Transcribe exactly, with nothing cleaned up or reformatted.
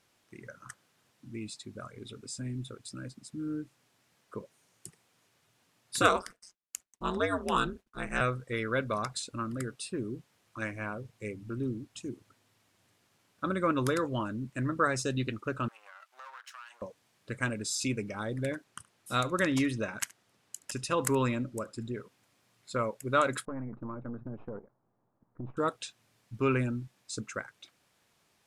the uh, these two values are the same, so it's nice and smooth. Cool. So on layer one, I have a red box, and on layer two, I have a blue tube. I'm going to go into layer one, and remember I said you can click on the uh, lower triangle to kind of just see the guide there. Uh, we're going to use that to tell Boolean what to do. So without explaining it too much, I'm just going to show you. Construct Boolean subtract.